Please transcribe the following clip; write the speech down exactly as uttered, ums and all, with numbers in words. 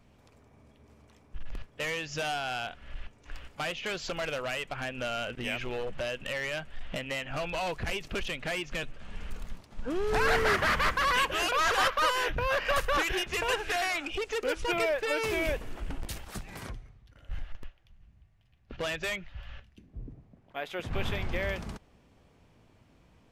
There's uh, Maestro's somewhere to the right behind the the yep. usual bed area, and then home. Oh, Kite's pushing. Kite's gonna. Dude, he did the thing. He did Let's the fucking do it. thing. Let's do it. Planting. Maestro's pushing. Garrett.